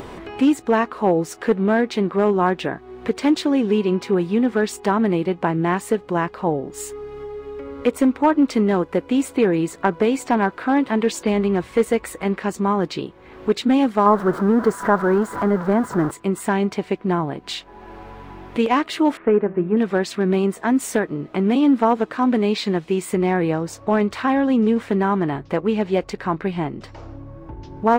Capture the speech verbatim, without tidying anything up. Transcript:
These black holes could merge and grow larger, potentially leading to a universe dominated by massive black holes. It's important to note that these theories are based on our current understanding of physics and cosmology, which may evolve with new discoveries and advancements in scientific knowledge. The actual fate of the universe remains uncertain and may involve a combination of these scenarios or entirely new phenomena that we have yet to comprehend. While